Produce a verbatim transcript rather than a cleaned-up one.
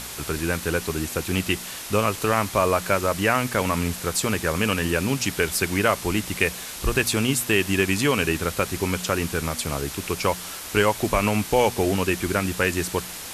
Il presidente eletto degli Stati Uniti Donald Trump alla Casa Bianca, un'amministrazione che almeno negli annunci perseguirà politiche protezioniste e di revisione dei trattati commerciali internazionali. Tutto ciò preoccupa non poco uno dei più grandi paesi esportatori